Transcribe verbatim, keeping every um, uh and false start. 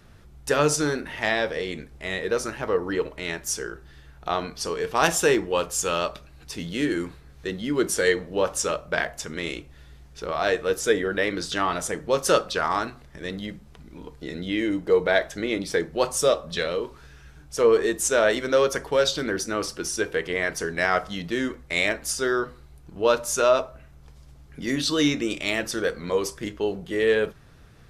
doesn't have a it doesn't have a real answer. Um, so if I say what's up to you, then you would say what's up back to me. So I let's say your name is John. I say what's up, John, and then you and you go back to me and you say what's up, Joe. So it's uh, even though it's a question, there's no specific answer. Now, if you do answer what's up, usually the answer that most people give